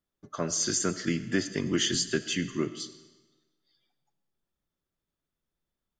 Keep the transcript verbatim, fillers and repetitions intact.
consistently distinguishes the two groups.